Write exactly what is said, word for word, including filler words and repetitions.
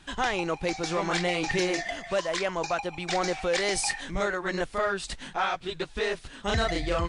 I ain't no papers on my name, pig, but I am about to be wanted for this. Murder in the first, I plead the fifth. Another young